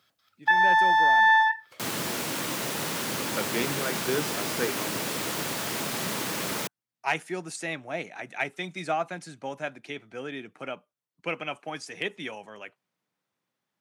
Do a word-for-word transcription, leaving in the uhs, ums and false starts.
You think that's over or under? A game like this, I say under. I feel the same way. I, I think these offenses both have the capability to put up put up enough points to hit the over. Like